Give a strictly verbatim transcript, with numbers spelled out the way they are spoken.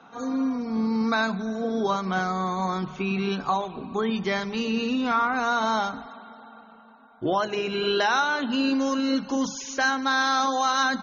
أمه ومن في الأرض جميعا ولله ملك السماوات